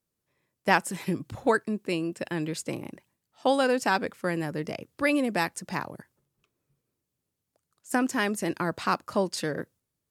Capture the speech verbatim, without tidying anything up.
That's an important thing to understand. Whole other topic for another day. Bringing it back to power. Sometimes in our pop culture,